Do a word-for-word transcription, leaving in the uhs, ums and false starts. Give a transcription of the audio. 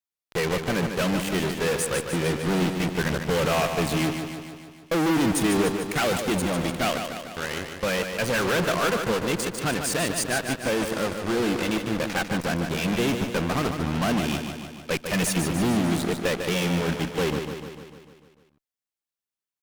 okay, what kind of dumb shit is this? Like, do they really think they're going to pull it off? As you alluded to, with college kids going to be college, right? But as I read the article, it makes a ton of sense, not because of really anything that happens on game day, but the amount of money, like, Tennessee would lose if that game were to be played